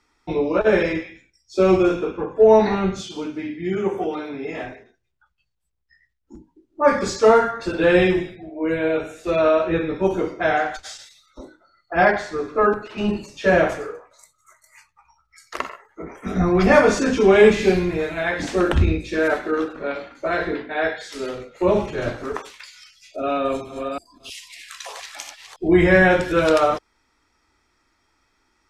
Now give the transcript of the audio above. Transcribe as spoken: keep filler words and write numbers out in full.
the way so that the performance would be beautiful in the end. I'd like to start today with, uh, in the book of Acts, Acts the thirteenth chapter. We have a situation in Acts thirteenth chapter, uh, back in Acts the twelfth chapter. Uh, we had uh,